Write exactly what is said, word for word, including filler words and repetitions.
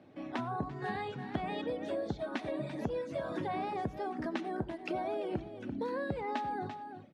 All night, baby, use your hands, use your hands to communicate. My love.